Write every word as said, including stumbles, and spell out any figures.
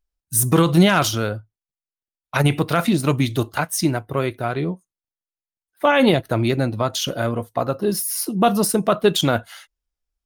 zbrodniarzy, a nie potrafisz zrobić dotacji na projekt Ariów? Fajnie, jak tam jeden, dwa, trzy euro wpada, to jest bardzo sympatyczne.